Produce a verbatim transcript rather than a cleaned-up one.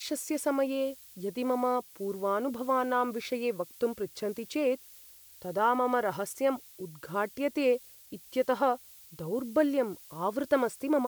परीक्षस्य समये यदि मम पूर्वानुभवानां विषये वक्तुं पृच्छन्ति चेत् तदा मम रहस्यम् उद्घाट्यते इत्यतः दौर्बल्यम् आवृतमस्ति मम।